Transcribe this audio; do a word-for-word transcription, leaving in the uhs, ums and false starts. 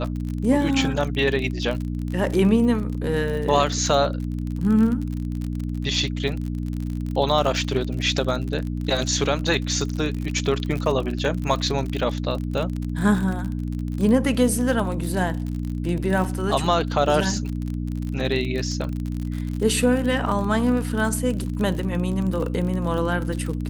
Ya. Bu üçünden bir yere gideceğim. Ya eminim. E... Varsa Hı-hı. bir fikrin. Onu araştırıyordum işte ben de. Yani sürem de kısıtlı, üç dört gün kalabileceğim. Maksimum bir hafta hatta. Hı Yine de gezilir ama güzel. Bir, bir haftada ama çok kararsın güzel. Nereyi gezsem. Ya şöyle, Almanya ve Fransa'ya gitmedim. Eminim de eminim oralar da çok